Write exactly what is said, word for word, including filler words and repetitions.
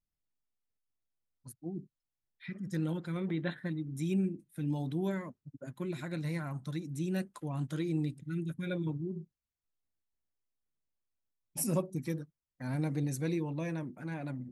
مظبوط. حتة إن هو كمان بيدخل الدين في الموضوع، بقى كل حاجة اللي هي عن طريق دينك وعن طريق إن الكلام ده فعلا موجود. بالظبط كده. يعني أنا بالنسبة لي والله، أنا أنا أنا